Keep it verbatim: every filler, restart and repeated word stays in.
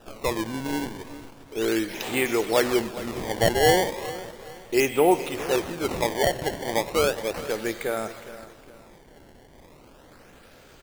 dans le minime euh, qui est le royaume plus grand valeur, et donc il s'agit de savoir ce qu'on va faire, parce qu'avec un